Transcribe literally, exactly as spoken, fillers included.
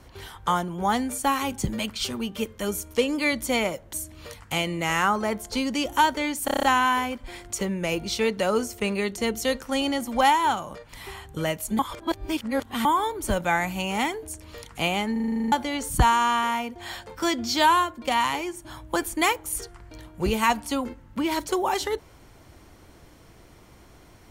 on one side to make sure we get those fingertips. And now let's do the other side to make sure those fingertips are clean as well. Let's not put the palms of our hands and the other side. Good job, guys. What's next? We have to we have to wash our